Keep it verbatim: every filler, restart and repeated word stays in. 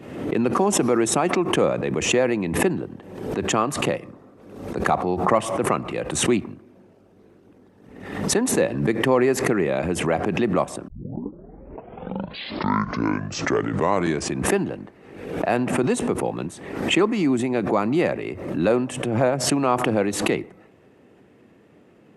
In the course of a recital tour they were sharing in Finland, the chance came. The couple crossed the frontier to Sweden. Since then, Victoria's career has rapidly blossomed. She turned Stradivarius in Finland, and for this performance, she'll be using a Guarneri loaned to her soon after her escape.